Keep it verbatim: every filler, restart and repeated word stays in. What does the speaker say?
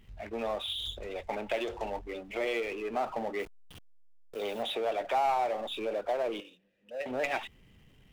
algunos eh, comentarios como que en redes y demás, como que eh, no se da la cara o no se da la cara, y no es, no es así.